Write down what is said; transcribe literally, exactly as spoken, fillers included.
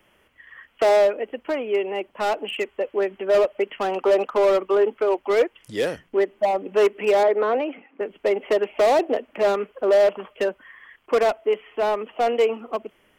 So it's a pretty unique partnership that we've developed between Glencore and Bloomfield Group. Yeah. With um, V P A money that's been set aside, and it um, allows us to put up this um, funding op-